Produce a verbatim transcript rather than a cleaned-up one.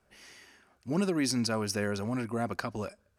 One of the reasons I was there is I wanted to grab a couple of